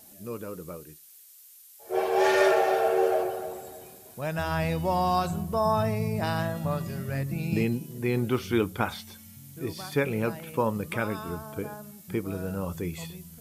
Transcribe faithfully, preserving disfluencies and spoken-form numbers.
No doubt about it. When I was a boy, I was ready. The, the industrial past has certainly helped form the character of pe people of the North East.